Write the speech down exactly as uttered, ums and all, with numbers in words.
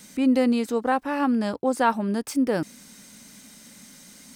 बिन्दोनि जब्रा फाहामनो अजा हमनो थिन्दों.